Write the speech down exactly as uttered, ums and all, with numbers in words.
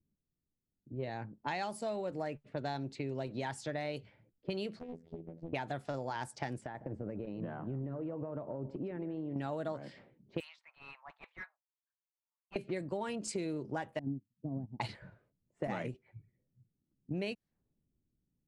Yeah. I also would like for them to, like yesterday, can you please keep it together for the last ten seconds of the game? Yeah. You know you'll go to O T, you know what I mean? You know it'll right. change the game. Like if you're if you're going to let them go ahead, say, right. make